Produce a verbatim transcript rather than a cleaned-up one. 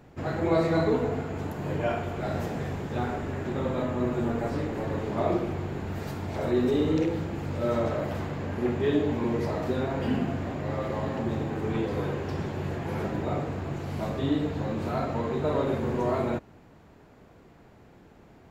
Akumulasi kartu? Ya. Nah, ya, kita ucapkan terima kasih kepada Tuhan. Hari ini eh, mungkin menurut saja kalau kami diberi oleh pengadilan, tapi suatu saat kalau kita banyak berdoa dan